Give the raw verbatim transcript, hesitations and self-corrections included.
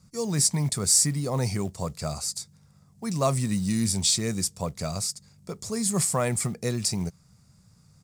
You're listening to a City on a Hill podcast. We'd love you to use and share this podcast, but please refrain from editing the